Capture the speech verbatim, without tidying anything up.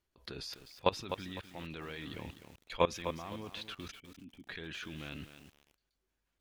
this, possibly from the radio, causing Mahmud to threaten to kill Schumann.